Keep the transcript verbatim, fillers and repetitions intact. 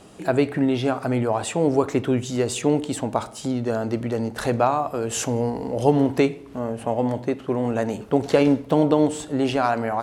Avec une légère amélioration, on voit que les taux d'utilisation qui sont partis d'un début d'année très bas euh, sont remontés, euh, sont remontés tout au long de l'année. Donc il y a une tendance légère à l'amélioration.